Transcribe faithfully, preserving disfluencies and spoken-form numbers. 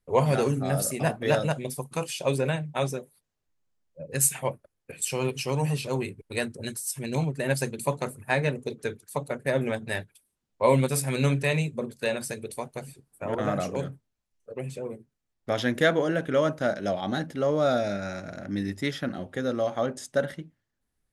واقعد يا اقول نهار لنفسي لا لا ابيض. لا، ما تفكرش، عاوز انام، عاوز اصحى. شعور شعور وحش قوي بجد ان انت تصحى من النوم وتلاقي نفسك بتفكر في الحاجه اللي كنت بتفكر فيها قبل ما تنام، واول ما تصحى من النوم تاني برضه تلاقي نفسك بتفكر في، يا فهو لا، نهار شعور ابيض. شعور وحش قوي. فعشان كده بقول لك اللي هو انت لو عملت اللي هو مديتيشن او كده اللي هو حاولت تسترخي،